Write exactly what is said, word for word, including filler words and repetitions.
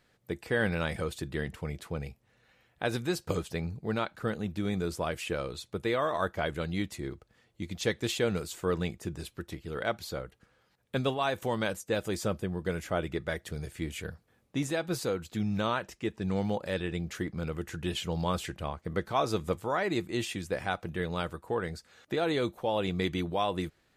that Karen and I hosted during twenty twenty. As of this posting, we're not currently doing those live shows, but they are archived on YouTube. You can check the show notes for a link to this particular episode. And the live format's definitely something we're going to try to get back to in the future. These episodes do not get the normal editing treatment of a traditional Monster Talk, and because of the variety of issues that happen during live recordings, the audio quality may be wildly